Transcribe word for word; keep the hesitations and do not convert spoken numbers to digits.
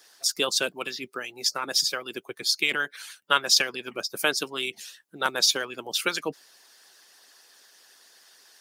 skill set? What does he bring? He's not necessarily the quickest skater, not necessarily the best defensively, not necessarily the most physical.